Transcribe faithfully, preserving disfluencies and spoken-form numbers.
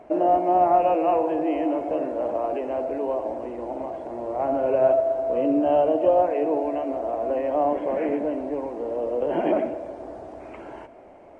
ما على الأرض زينة لها لنبلوهم أيهم أحسن عملا وإنا لجاعلون ما عليها صعيدا جرذا.